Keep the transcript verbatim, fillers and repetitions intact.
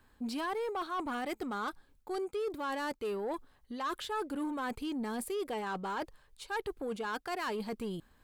જ્યારે મહાભારતમાં કુંતી દ્વારા તેઓ લાક્ષાગૃહમાંથી નાસી ગયા બાદ છઠ પૂજા કરાઈ હતી.